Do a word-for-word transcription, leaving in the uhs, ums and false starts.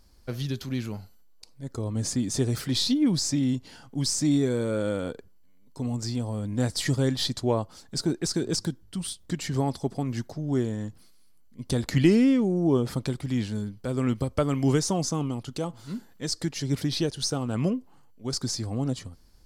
la vie de tous les jours. D'accord, mais c'est, c'est réfléchi ou c'est, ou c'est euh, comment dire, naturel chez toi? Est-ce que, est-ce que, est-ce que tout ce que tu vas entreprendre du coup est calculé ou enfin euh, calculé, je, pas dans le pas, pas dans le mauvais sens, hein, mais en tout cas, mm-hmm. est-ce que tu réfléchis à tout ça en amont ou est-ce que c'est vraiment naturel?